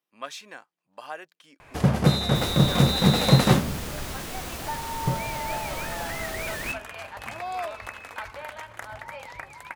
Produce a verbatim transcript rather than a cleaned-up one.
ꯃꯁꯤꯅ ꯚꯥꯔꯠꯀꯤ